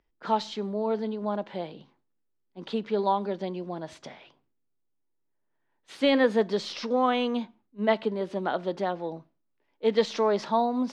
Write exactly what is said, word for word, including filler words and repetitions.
cost you more than you want to pay and keep you longer than you want to stay. Sin is a destroying mechanism of the devil. It destroys homes,